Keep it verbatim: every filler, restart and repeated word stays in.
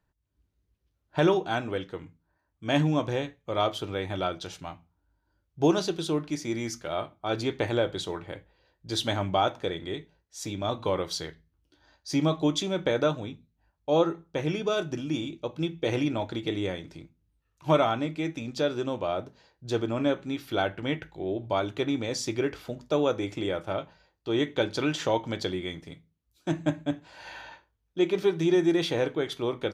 Hello and welcome. मैं हूं अभय और आप सुन रहे हैं लाल चश्मा। बोनस एपिसोड की सीरीज का आज ये पहला एपिसोड है जिसमें हम बात करेंगे सीमा गौरव से। सीमा कोची में पैदा हुई और पहली बार दिल्ली अपनी पहली नौकरी के लिए आई थी और आने के तीन चार दिनों बाद जब इन्होंने अपनी फ्लैटमेट को बालकनी में सिगरेट फूंकता हुआ देख लिया था तो ये कल्चरल शॉक में चली गई थी। लेकिन फिर धीरे धीरे शहर को एक्सप्लोर कर